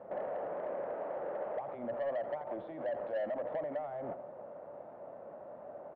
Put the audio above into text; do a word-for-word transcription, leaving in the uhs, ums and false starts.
Walking in the front of that pack, we see that uh, number twenty-nine.